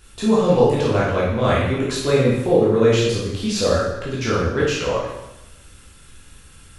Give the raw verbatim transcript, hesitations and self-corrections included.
To a humble intellect like mine, he would explain in full the relations of the Kesar to the German rich dog.